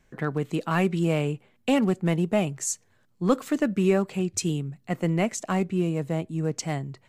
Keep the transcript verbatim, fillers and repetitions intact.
with the I B A and with many banks. Look for the B O K team at the next I B A event you attend